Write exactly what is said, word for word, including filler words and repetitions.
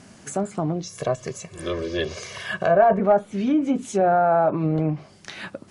Александр Соломонович, здравствуйте. Добрый день. Рады вас видеть.